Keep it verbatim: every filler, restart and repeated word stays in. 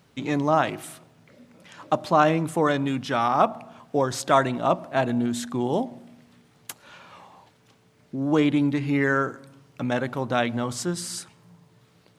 in life. Applying for a new job or starting up at a new school. Waiting to hear a medical diagnosis.